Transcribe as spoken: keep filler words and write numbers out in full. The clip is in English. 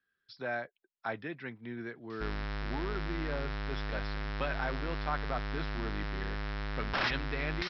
that I did drink knew that were worthy of discussing. But I will talk about this worthy beer from Jim Dandy